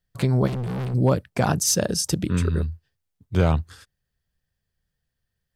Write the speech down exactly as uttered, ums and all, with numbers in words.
way what God says to be mm-hmm. true. Yeah.